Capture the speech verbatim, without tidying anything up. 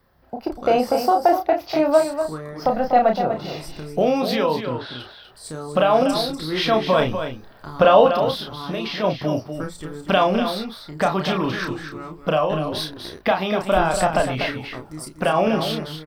O que pensa a sua perspectiva sobre o tema de hoje? Uns e outros. Para uns, champanhe. Para outros, nem shampoo. Para uns, carro de luxo. Para outros, carrinho para catar lixo. Para uns,